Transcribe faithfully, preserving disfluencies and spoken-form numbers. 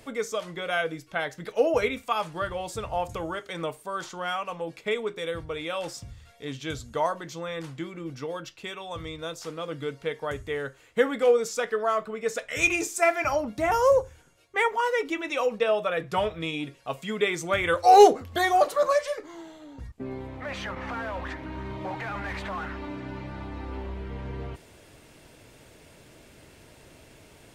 we get something good out of these packs. Because, oh, eighty-five Greg Olsen off the rip in the first round. I'm okay with it. Everybody else is just garbage land doo-doo. George Kittle, I mean, that's another good pick right there. Here we go with the second round. Can we get some eighty-seven Odell? Man, why did they give me the Odell that I don't need a few days later? Oh, big Ultimate Legend! Mission failed. We'll get them next time.